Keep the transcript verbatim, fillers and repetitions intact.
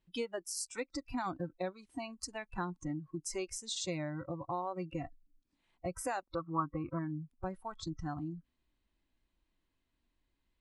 give a strict account of everything to their captain, who takes his share of all they get, except of what they earn by fortune-telling.